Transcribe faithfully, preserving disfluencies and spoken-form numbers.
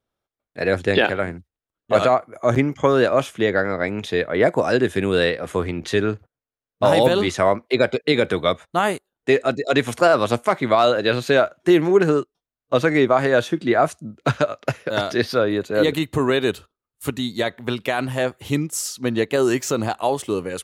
Ja, det er også det, han ja. kalder hende. Og, ja. der, og hende prøvede jeg også flere gange at ringe til, og jeg kunne aldrig finde ud af at få hende til at overbevise ham om ikke at, ikke at dukke op. Nej. Det, og, det, og det frustrerede mig så fucking meget, at jeg så ser, det er en mulighed, og så kan I bare have jeres hyggelige aften. Ja. Det er så irriterende. Jeg gik på Reddit, fordi jeg ville gerne have hints, men jeg gad ikke sådan have afsløret, hvad jeg